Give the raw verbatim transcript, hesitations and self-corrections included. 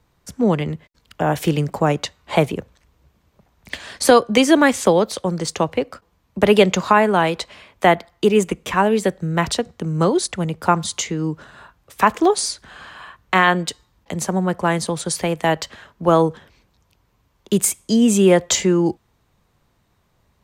this morning uh, feeling quite heavy. So these are my thoughts on this topic. But again, to highlight that it is the calories that matter the most when it comes to fat loss. And and some of my clients also say that, well, it's easier to